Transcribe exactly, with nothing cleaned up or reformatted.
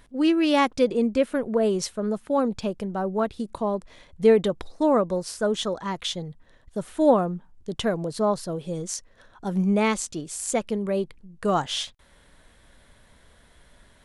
We reacted in different ways from the form taken by what he called their deplorable social action. The form, the term was also his, of nasty, second-rate gush.